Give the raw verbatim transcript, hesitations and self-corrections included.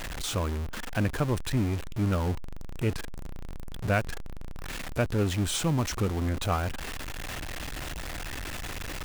saw you, and a cup of tea, you know, it, that, that does you so much good when you're tired.